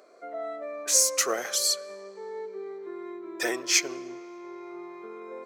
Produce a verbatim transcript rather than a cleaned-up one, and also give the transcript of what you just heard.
stress, tension,